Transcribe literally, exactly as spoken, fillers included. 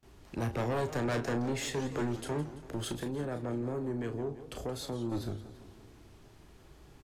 La parole est à Madame Michèle Bonneton, pour soutenir l'amendement numéro trois cent douze.